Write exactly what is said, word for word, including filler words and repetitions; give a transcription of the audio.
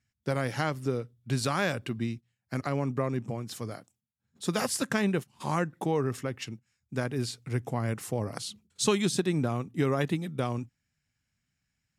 that I have the desire to be, and I want brownie points for that. So that's the kind of hardcore reflection that is required for us. So you're sitting down, you're writing it down.